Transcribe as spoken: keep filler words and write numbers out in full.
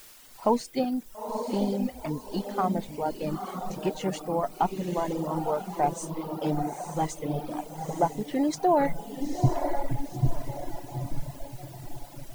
hosting, theme, and e-commerce plugin to get your store up and running on WordPress in less than a day. Good luck with your new store.